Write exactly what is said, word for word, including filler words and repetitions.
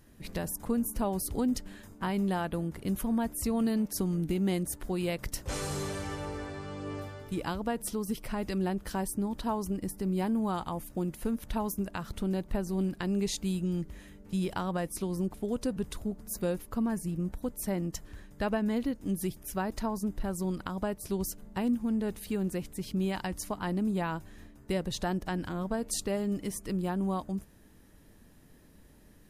das Kunsthaus und Einladung, Informationen zum Demenzprojekt. Die Arbeitslosigkeit im Landkreis Nordhausen ist im Januar auf rund fünftausendachthundert Personen angestiegen. Die Arbeitslosenquote betrug zwölf Komma sieben Prozent. Dabei meldeten sich zweitausend Personen arbeitslos, hundertvierundsechzig mehr als vor einem Jahr. Der Bestand an Arbeitsstellen ist im Januar um